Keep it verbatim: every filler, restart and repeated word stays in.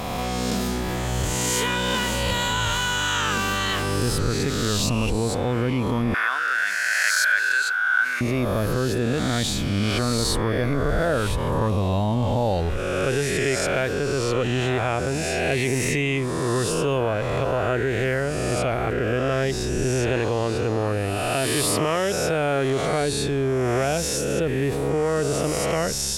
This particular summit was already going beyond than expected, and indeed by Thursday midnight, journalists were getting prepared for the long haul. But this is to be expected. This is what usually happens. As you can see, we're still what, a couple hundred here. It's after midnight. This is going to go on to the morning. Uh, if you're smart, uh, you'll try to rest before the summit starts.